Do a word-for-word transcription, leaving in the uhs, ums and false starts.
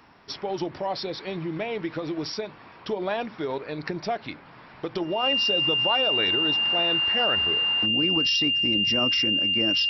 disposal process inhumane because it was sent to a landfill in Kentucky. But DeWine says the violator is Planned Parenthood. We would seek the injunction against